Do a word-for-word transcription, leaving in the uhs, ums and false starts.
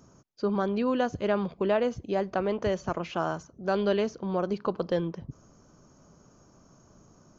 Sus mandíbulas eran musculares y altamente desarrolladas, dándoles un mordisco potente.